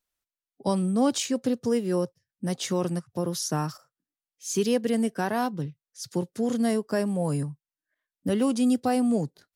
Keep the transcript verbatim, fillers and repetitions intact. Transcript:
Он ночью приплывет на черных парусах. Серебряный корабль с пурпурною каймою. Но люди не поймут,